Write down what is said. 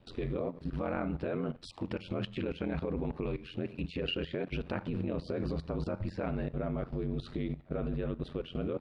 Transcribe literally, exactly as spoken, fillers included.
gwarantem skuteczności leczenia chorób onkologicznych i cieszę się, że taki wniosek został zapisany w ramach Wojewódzkiej Rady Dialogu Społecznego.